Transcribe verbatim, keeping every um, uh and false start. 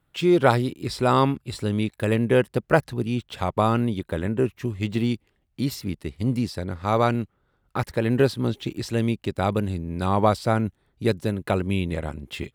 چہِ راہ اِسلام اِسلٲمی کیلنڈر تہٕ پرٛٮ۪تھ ؤرۍ چھاپان یہِ کیلنڈر چھُ ہجری، عیسوی تہٕ ہندی سنہ ہاوان اتھ کیلنڈرس منٛز چھِ اسلٲمی کتابن ہٕنٛدۍ ناو آسان یتھ زَن قلمی نیران چھِ ۔